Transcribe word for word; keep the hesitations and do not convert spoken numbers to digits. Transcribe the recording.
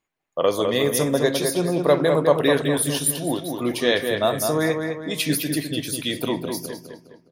Разумеется, многочисленные проблемы по-прежнему существуют, включая финансовые и чисто технические трудности.